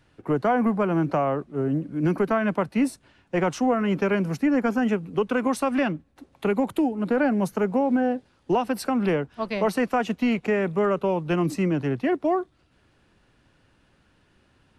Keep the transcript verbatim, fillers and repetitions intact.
Kryetari në grup parlamentar, në kryetarin e partisë, e ka çuar në një terren të vështirë dhe i ka thënë që do të tregosh sa vlen. Trego këtu në terren, mos trego me llafet s'kan vlerë. Okay. Përse i tha që ti ke bërë ato denoncime etj etj, por